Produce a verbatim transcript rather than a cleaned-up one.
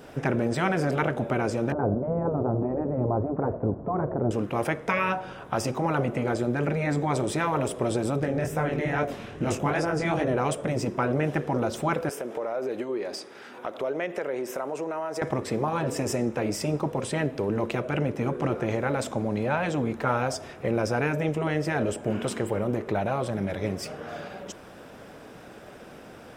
Intervenciones es la recuperación de las vías, los andenes y demás infraestructura que resultó afectada, así como la mitigación del riesgo asociado a los procesos de inestabilidad, los cuales han sido generados principalmente por las fuertes temporadas de lluvias. Actualmente registramos un avance aproximado del sesenta y cinco por ciento, lo que ha permitido proteger a las comunidades ubicadas en las áreas de influencia de los puntos que fueron declarados en emergencia.